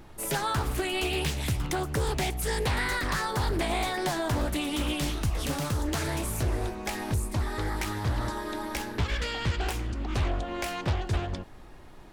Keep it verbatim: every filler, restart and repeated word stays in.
Softly 特別なour melody You're my superstar